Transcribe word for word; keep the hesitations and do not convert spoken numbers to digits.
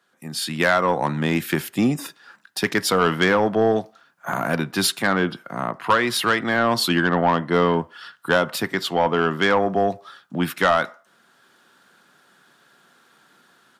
in Seattle on May fifteenth. Tickets are available uh, at a discounted uh, price right now, so you're going to want to go grab tickets while they're available. We've got